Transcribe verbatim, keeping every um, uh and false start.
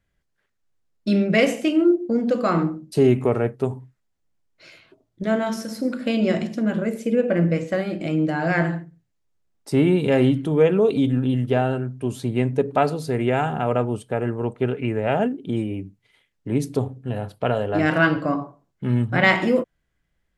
Investing punto com. Sí, correcto. No, no, sos un genio. Esto me re sirve para empezar a, a indagar. Sí, y ahí tú velo y, y ya tu siguiente paso sería ahora buscar el broker ideal y listo, le das para Y adelante. arranco. Ujú. Ahora,